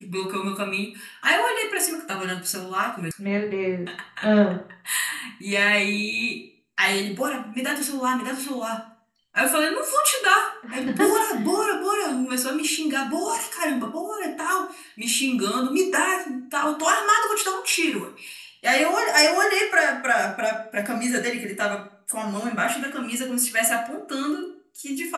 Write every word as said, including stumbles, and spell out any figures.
Bloqueou o meu caminho. Aí eu olhei pra cima, que eu tava olhando pro celular. Meu, meu Deus. Ah. E aí... Aí ele, bora, me dá teu celular, me dá teu celular. Aí eu falei, não vou te dar. Aí, bora, bora, bora. Começou a me xingar, bora, caramba, bora e tal. Me xingando, me dá e tal. Eu tô armado, vou te dar um tiro. E aí eu, aí eu olhei pra, pra, pra, pra camisa dele, que ele tava com a mão embaixo da camisa, como se estivesse apontando que de fato